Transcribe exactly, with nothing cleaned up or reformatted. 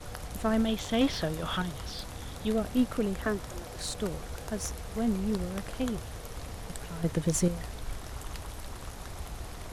If I may say so, Your Highness. You are equally handsome as a stork as when you were a caliph, replied the vizier.